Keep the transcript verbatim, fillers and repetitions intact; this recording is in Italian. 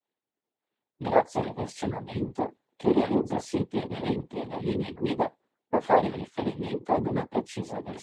ma successivamente troviamo possibilmente la linea guida a fare riferimento ad una precisa